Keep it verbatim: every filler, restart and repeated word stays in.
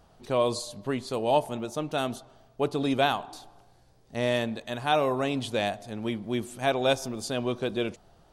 because we preach so often, but sometimes what to leave out and and how to arrange that. And we, we've had a lesson with the Sam Wilcott did a